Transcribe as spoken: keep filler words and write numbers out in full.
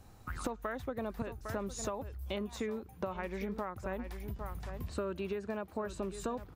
So first we're gonna put so some soap put into the hydrogen peroxide. Hydrogen peroxide. So D J is gonna pour some soap